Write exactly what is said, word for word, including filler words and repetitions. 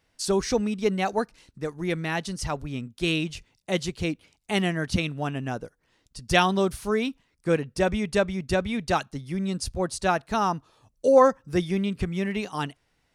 social media network that reimagines how we engage, educate, and entertain one another. To download free, go to w w w dot the union sports dot com or The Union Community on